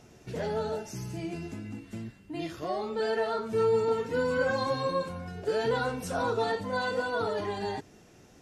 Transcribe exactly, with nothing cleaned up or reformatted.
یاستی میخوام برم دور دورا، دلم طاقت نداره.